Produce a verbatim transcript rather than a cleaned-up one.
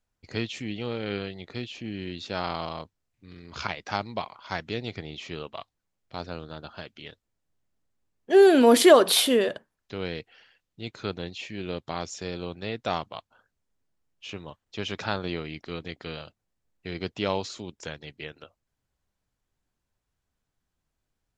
你可以去，因为你可以去一下，嗯，海滩吧，海边你肯定去了吧？巴塞罗那的海边。嗯，我是有去。对，你可能去了巴塞罗那达吧？是吗？就是看了有一个那个有一个雕塑在那边的。